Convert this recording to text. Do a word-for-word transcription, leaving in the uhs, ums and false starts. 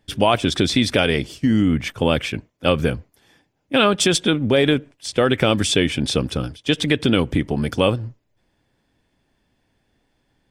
watches because he's got a huge collection of them. You know, it's just a way to start a conversation sometimes, just to get to know people, McLovin.